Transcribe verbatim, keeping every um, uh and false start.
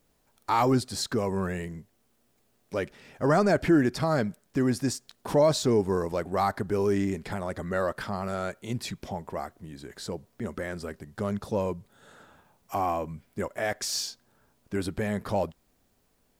I was discovering, like, around that period of time, there was this crossover of like rockabilly and kind of like Americana into punk rock music. So, you know, bands like the Gun Club, um, you know, X. There's a band called